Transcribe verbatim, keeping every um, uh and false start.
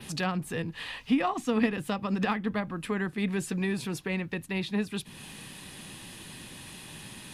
Johnson. He also hit us up on the Doctor Pepper Twitter feed with some news from Spain and Fitz Nation. His response